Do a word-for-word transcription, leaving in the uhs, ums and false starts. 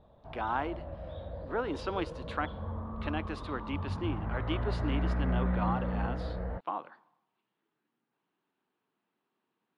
guide, really in some ways to try, connect us to our deepest need. Our deepest need is to know God as Father.